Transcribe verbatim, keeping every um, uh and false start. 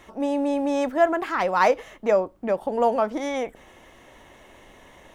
มีมีมีเพื่อนมันถ่ายไว้เดี๋ยวเดี๋ยวคงลงอ่ะพี่